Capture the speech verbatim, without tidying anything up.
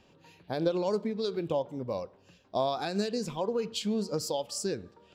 and that a lot of people have been talking about. Uh, and that is, how do I choose a soft synth?